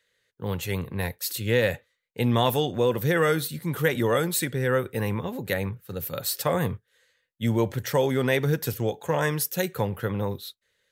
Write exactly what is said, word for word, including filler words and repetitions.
launching next year. In Marvel World of Heroes, you can create your own superhero in a Marvel game for the first time. You will patrol your neighborhood to thwart crimes, take on criminals,